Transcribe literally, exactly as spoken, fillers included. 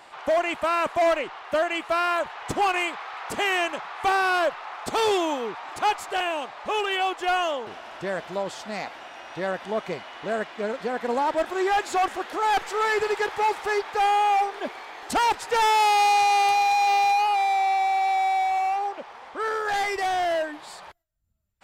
forty-five forty, thirty-five twenty, ten five, two, touchdown, Julio Jones. Derek low snap. Derek looking. Derek, Derek gonna lob one for the end zone for Crabtree. Did he get both feet down? Touchdown, Raiders!